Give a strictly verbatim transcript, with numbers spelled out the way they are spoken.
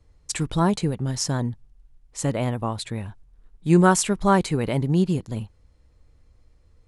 "Reply to it, my son," said Anne of Austria. "You must reply to it, and immediately."